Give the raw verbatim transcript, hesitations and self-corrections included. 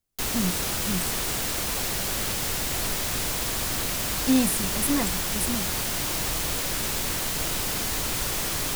Isso, esse mesmo, esse mesmo.